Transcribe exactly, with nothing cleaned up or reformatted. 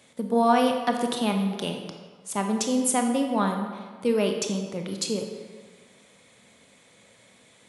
The Boy of the Canongate, seventeen seventy-one through eighteen thirty-two.